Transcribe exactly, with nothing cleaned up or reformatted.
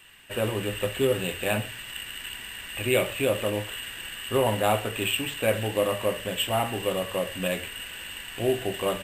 hogy ott a környéken riadt fiatalok rohangáltak, és Schuster bogarakat, meg Schwab bogarakat, meg pókokat